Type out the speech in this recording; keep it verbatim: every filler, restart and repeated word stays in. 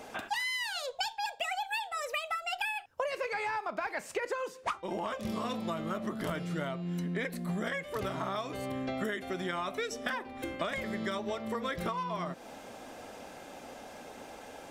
Yay! Make me a billion rainbows, Rainbow Maker! What do you think I am, a bag of Skittles? Oh, I love my leprechaun trap. It's great for the house, great for the office. Heck, I even got one for my car.